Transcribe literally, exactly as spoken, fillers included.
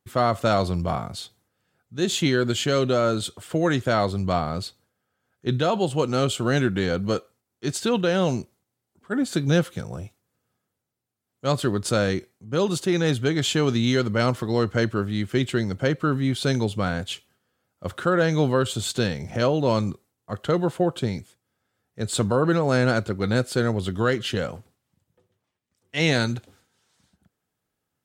five thousand buys. This year, the show does forty thousand buys. It doubles what No Surrender did, but it's still down pretty significantly. Meltzer would say, billed as T N A's biggest show of the year, the Bound for Glory pay-per-view, featuring the pay-per-view singles match of Kurt Angle versus Sting, held on October fourteenth in suburban Atlanta at the Gwinnett Center, was a great show. And